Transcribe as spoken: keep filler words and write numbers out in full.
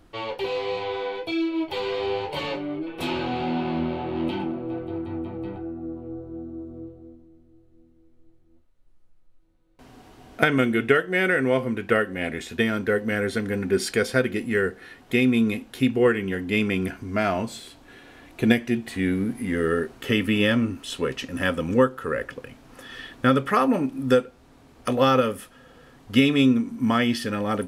I'm Mungo Dark Matter, and welcome to Dark Matters. Today on Dark Matters I'm going to discuss how to get your gaming keyboard and your gaming mouse connected to your K V M switch and have them work correctly. Now, the problem that a lot of gaming mice and a lot of